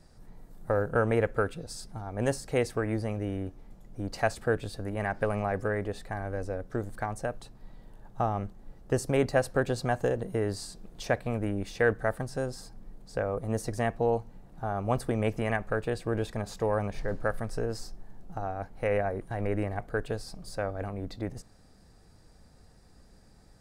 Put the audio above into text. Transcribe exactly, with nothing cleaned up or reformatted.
or, or made a purchase. Um, in this case, we're using the, the test purchase of the in-app billing library just kind of as a proof of concept. Um, this made test purchase method is checking the shared preferences. So in this example, um, once we make the in-app purchase, we're just going to store in the shared preferences, uh, hey, I, I made the in-app purchase, so I don't need to do this.